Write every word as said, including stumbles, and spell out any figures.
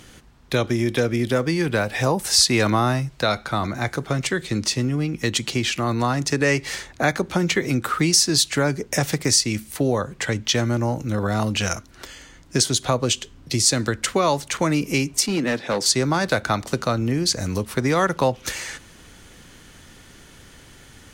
w w w dot health c m i dot com. Acupuncture continuing education online today. Acupuncture increases drug efficacy for trigeminal neuralgia. This was published December twelfth, twenty eighteen at health c m i dot com. Click on news and look for the article.